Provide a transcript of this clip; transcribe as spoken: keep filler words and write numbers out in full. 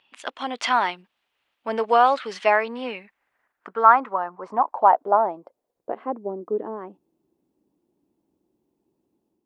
Once upon a time, when the world was very new, the blind worm was not quite blind, but had one good eye.